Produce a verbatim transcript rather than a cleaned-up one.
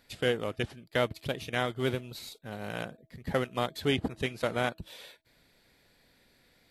for well, different garbage collection algorithms, uh, concurrent mark sweep and things like that.